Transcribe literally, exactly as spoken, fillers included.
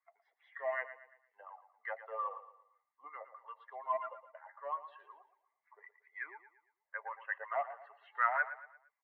Subscribe. No. Got the lunar eclipse going on in the background too. Great view. Everyone check them out and subscribe.